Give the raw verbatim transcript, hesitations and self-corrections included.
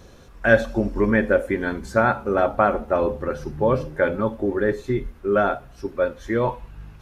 Es compromet a finançar la part del pressupost que no cobreixi la subvenció.